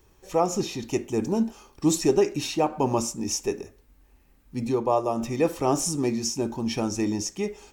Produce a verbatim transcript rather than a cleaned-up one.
Fransız şirketlerinin Rusya'da iş yapmamasını istedi. Video bağlantıyla Fransız meclisine konuşan Zelenski,